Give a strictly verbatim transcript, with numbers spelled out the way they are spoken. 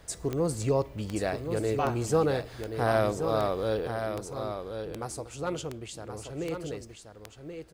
کرونا زیاد بگیره، یعنی میزان مصاب شدنشان بیشتر باشه، نه ایتونه